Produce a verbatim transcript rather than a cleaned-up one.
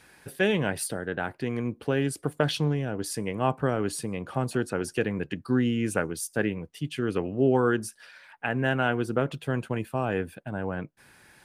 thing. I started acting in plays professionally. I was singing opera. I was singing concerts. I was getting the degrees. I was studying with teachers, awards. And then I was about to turn twenty-five, and I went,